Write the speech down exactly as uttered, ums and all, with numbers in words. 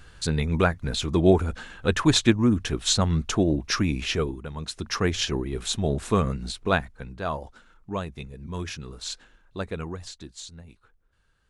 glistening blackness of the water, a twisted root of some tall tree showed amongst the tracery of small ferns, black and dull, writhing and motionless, like an arrested snake.